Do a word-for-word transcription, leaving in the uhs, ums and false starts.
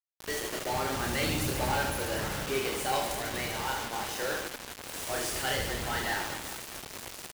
The bottom, I may use the bottom for the gig itself, or I may not, I'm not sure. I'll just cut it and then find out.